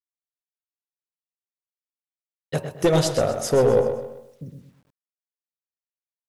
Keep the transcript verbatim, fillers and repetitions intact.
やってました。そう。